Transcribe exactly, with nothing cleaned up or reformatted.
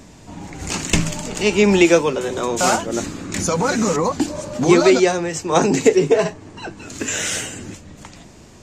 एक इमली का गोला देना, वो वाला। सबर करो, ये भैया हमें सामान दे रहे हैं।